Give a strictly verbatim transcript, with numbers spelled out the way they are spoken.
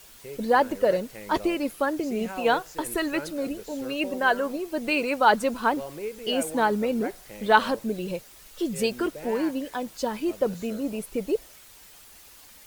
ਰੱਦ ਕਰਨ ਅਤੇ ਰਿਫੰਡ ਨੀਤੀਆਂ ਅਸਲ ਵਿੱਚ ਮੇਰੀ ਉਮੀਦ ਨਾਲੋਂ ਵੀ ਵਧੇਰੇ ਵਾਜਬ ਹਨ। ਇਸ ਨਾਲ ਮੈਨੂੰ ਰਾਹਤ ਮਿਲੀ ਹੈ ਕਿ ਜੇਕਰ ਕੋਈ ਵੀ ਅਣਚਾਹੀ ਤਬਦੀਲੀ ਦੀ ਸਥਿਤੀ